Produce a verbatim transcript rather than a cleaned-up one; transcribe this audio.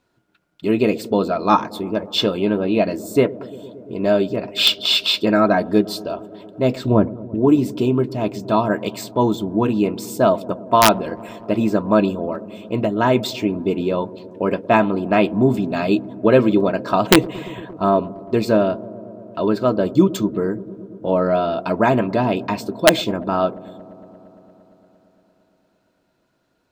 You're getting exposed a lot, so you gotta chill. You know, you gotta zip. You know, you gotta shh, shh, shh, and all that good stuff. Next one, Woody's gamertag's daughter exposed Woody himself, the father, that he's a money whore. In the live stream video, or the family night, movie night, whatever you want to call it, um, there's a, a, what's called a YouTuber, or a, a random guy asked a question about